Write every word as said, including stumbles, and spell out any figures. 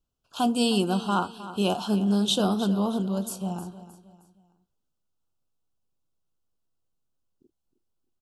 看电影的话也很能省很多很多钱。